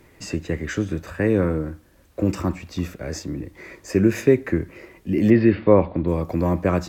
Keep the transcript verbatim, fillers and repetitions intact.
c'est qu'il y a quelque chose de très euh, contre-intuitif à assimiler. C'est le fait que les, les efforts qu'on doit, qu'on doit impérativement